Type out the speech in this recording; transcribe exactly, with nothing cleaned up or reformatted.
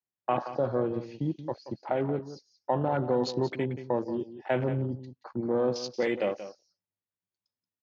After her defeat of the pirates, Honor goes looking for the Heavenly Commerce raiders.